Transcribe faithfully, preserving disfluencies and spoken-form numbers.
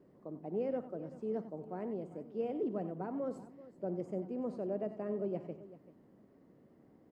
compañeros conocidos con Juan y Ezequiel, y bueno, vamos donde sentimos olor a tango y a festejo.